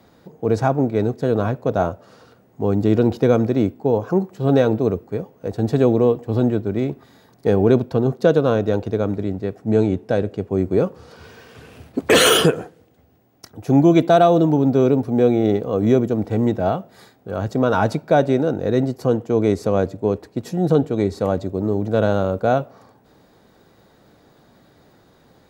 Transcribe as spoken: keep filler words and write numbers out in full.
올해 사 분기에는 흑자 전환할 거다. 뭐 이제 이런 기대감들이 있고 한국조선해양도 그렇고요. 전체적으로 조선주들이 올해부터는 흑자 전환에 대한 기대감들이 이제 분명히 있다 이렇게 보이고요. 중국이 따라오는 부분들은 분명히 위협이 좀 됩니다. 하지만 아직까지는 엘엔지선 쪽에 있어가지고 특히 추진선 쪽에 있어가지고는 우리나라가